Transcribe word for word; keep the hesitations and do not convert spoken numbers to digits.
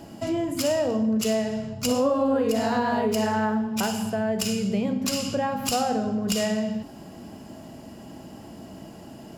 Dizer, ô mulher, oh, ia, ia, passa de dentro pra fora, ô mulher.